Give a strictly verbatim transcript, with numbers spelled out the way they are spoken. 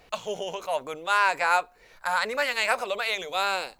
โอ้โหขอบคุณมากครับอ่าอันนี้มายังไงครับขับรถมาเองหรือว่า